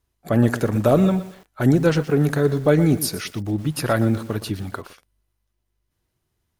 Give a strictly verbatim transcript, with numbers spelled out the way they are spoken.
По некоторым данным, они даже проникают в больницы, чтобы убить раненых противников.